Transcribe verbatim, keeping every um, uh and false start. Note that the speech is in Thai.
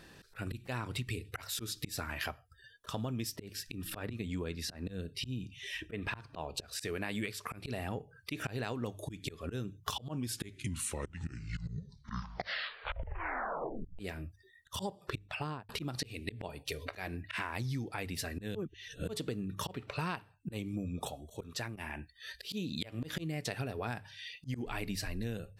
ครั้งที่เก้าที่เพจ Praxis Design ครับ Common Mistakes in Finding a ยู ไอ Designer ที่เป็นภาคต่อจากเสวนา ยู เอ็กซ์ ครั้งที่แล้วที่ครั้งที่แล้วเราคุยเกี่ยวกับเรื่อง Common Mistakes in Finding a ยู อย่างข้อผิดพลาดที่มักจะเห็นได้บ่อยเกี่ยวกับการหา ยู ไอ Designer ก็จะเป็นข้อผิดพลาดในมุมของคนจ้างงานที่ยังไม่ค่อยแน่ใจเท่าไหร่ว่า ยู ไอ Designer